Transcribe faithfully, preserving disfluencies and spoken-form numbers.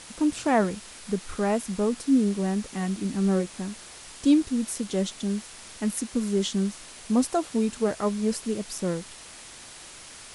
contrary, the press both in England and in America teemed with suggestions and suppositions, most of which were obviously absurd.